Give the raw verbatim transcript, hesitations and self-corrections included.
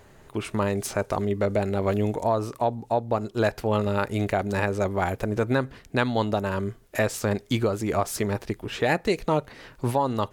mindset, amiben benne vagyunk, az ab, abban lett volna inkább nehezebb váltani. Tehát nem, nem mondanám ezt olyan igazi aszimmetrikus játéknak. Vannak